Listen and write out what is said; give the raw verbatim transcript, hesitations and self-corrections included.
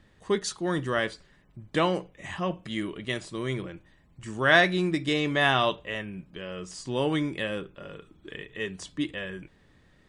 quick scoring drives don't help you against New England. Dragging the game out and uh, slowing uh, uh, and spe- uh,